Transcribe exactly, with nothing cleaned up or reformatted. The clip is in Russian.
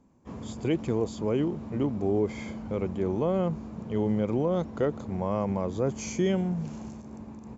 Встретила свою любовь, родила и умерла как мама. Зачем?